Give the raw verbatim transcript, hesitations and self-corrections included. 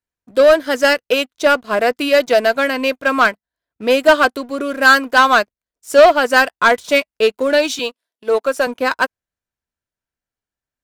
दोन हजार एक च्या भारतीय जनगणने प्रमाण मेघहातुबुरु रान गांवांत स हजार आठशें एकुणअंयशीं लोकसंख्या आसा.